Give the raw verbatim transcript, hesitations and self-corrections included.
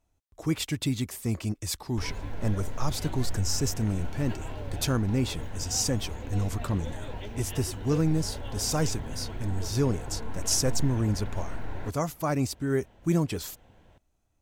Quick strategic thinking is crucial, and with obstacles consistently impending, determination is essential in overcoming them. It's this willingness, decisiveness, and resilience that sets Marines apart. With our fighting spirit, we don't just